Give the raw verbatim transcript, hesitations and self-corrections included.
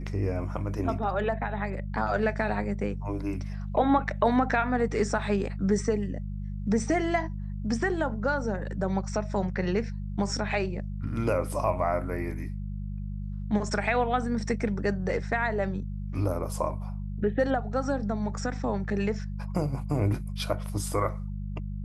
يا محمد طب هنيدي. هقول لك على حاجة هقول لك على حاجة تاني. قولي لي. امك امك عملت ايه صحيح؟ بسلة. بسلة. بسلة بجزر، دمك صرفة ومكلفة. مسرحية. لا صعبة عليا دي. مسرحية والله العظيم افتكر بجد إفيه عالمي. لا لا صعبة. بسلة بجزر، دمك صرفة ومكلفة. مش عارف الصراحة.